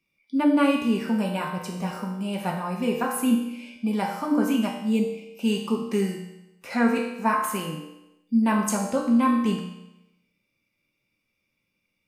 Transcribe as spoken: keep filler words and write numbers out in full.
Năm nay thì không ngày nào mà chúng ta không nghe và nói về vaccine, nên là không có gì ngạc nhiên khi cụm từ COVID vaccine nằm trong top năm tìm